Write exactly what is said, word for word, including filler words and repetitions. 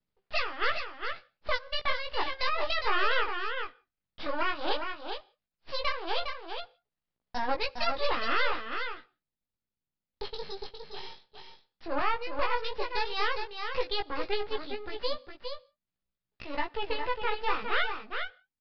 자, 상대방을 결정하려봐. 좋아해? 싫어해? 어느 쪽이야? 좋아하는 사람이 된다면 그게 뭐든지 기쁘지? 그렇게 생각하지 않아?